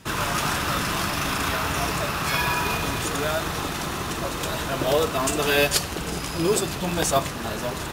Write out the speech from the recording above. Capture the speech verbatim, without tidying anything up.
Er mordet andere, nur so dumme Sachen, also.